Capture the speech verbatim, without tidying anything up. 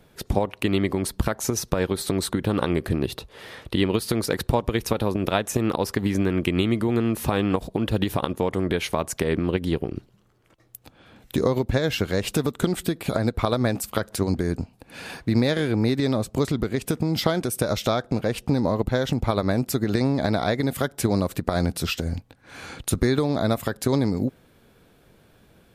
Exportgenehmigungspraxis bei Rüstungsgütern angekündigt. Die im Rüstungsexportbericht zweitausenddreizehn ausgewiesenen Genehmigungen fallen noch unter die Verantwortung der schwarz-gelben Regierung. Die europäische Rechte wird künftig eine Parlamentsfraktion bilden. Wie mehrere Medien aus Brüssel berichteten, scheint es der erstarkten Rechten im Europäischen Parlament zu gelingen, eine eigene Fraktion auf die Beine zu stellen. Zur Bildung einer Fraktion im E U